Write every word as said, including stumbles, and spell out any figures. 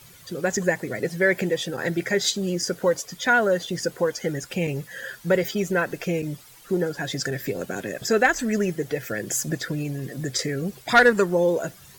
That's exactly right. It's very conditional. And because she supports T'Challa, she supports him as king. But if he's not the king, who knows how she's going to feel about it. So that's really the difference between the two. Part of the role of